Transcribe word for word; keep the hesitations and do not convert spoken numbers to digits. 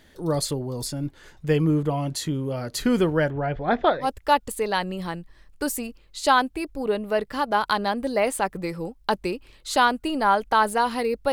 Russell Wilson. They moved on to uh, to the Red Rifle. I thought ਬਹੁਤ ਘੱਟ ਸੈਲਾਨੀ ਹਨ। ਤੁਸੀਂ ਸ਼ਾਂਤੀਪੂਰਨ ਵਰਖਾ ਦਾ ਆਨੰਦ ਲੈ ਸਕਦੇ ਹੋ ਅਤੇ ਸ਼ਾਂਤੀ ਨਾਲ ਤਾਜ਼ਾ ਹਰੇ